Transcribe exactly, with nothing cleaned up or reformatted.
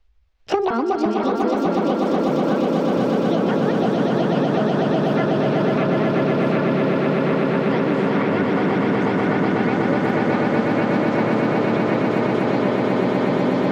trong đó một trong những vị trí hiện đã có nhiều